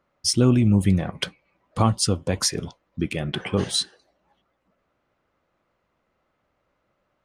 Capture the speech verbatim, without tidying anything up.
Slowly moving out, parts of Bexhill began to close.